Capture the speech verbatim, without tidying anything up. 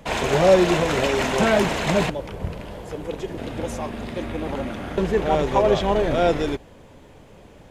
وهاي اللي هو هاي نجمه سنفرجيك بس على الكابتن نظره تنزيل حوالي شهرين. هذا